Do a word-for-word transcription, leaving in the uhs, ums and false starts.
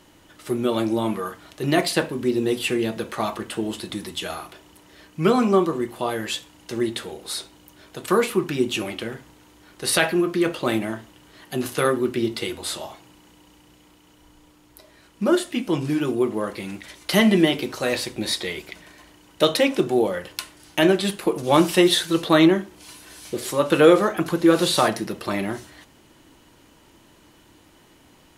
for milling lumber, the next step would be to make sure you have the proper tools to do the job. Milling lumber requires three tools. The first would be a jointer, the second would be a planer, and the third would be a table saw. Most people new to woodworking tend to make a classic mistake. They'll take the board and they'll just put one face through the planer, they'll flip it over and put the other side through the planer,